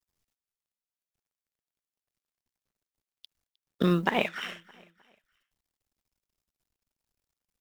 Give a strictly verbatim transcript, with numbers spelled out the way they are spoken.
Mm, vaya.